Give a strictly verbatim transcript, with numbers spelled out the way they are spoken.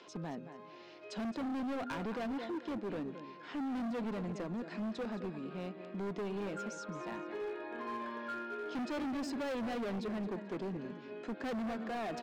하지만 전통 민요 아리랑을 함께 부른 한 민족이라는 점을 강조하기 위해 무대에 섰습니다. 김철인 교수가 이날 연주한 곡들은 북한 음악가